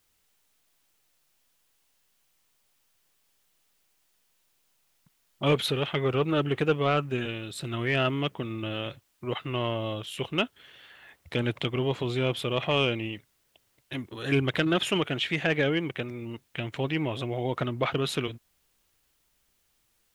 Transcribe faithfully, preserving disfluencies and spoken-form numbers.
اه بصراحة جربنا قبل كده بعد ثانوية عامة، كنا رحنا السخنة. كانت تجربة فظيعة بصراحة يعني. المكان نفسه ما كانش فيه حاجة قوي، المكان كان فاضي معظمه، هو كان البحر بس اللي